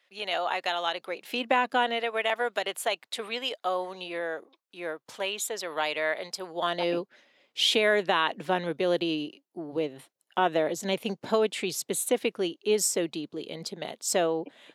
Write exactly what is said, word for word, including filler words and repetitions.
you know, I got a lot of great feedback on it or whatever, but it's like to really own your your place as a writer and to want Right. to share that vulnerability with others. And I think poetry specifically is so deeply intimate. So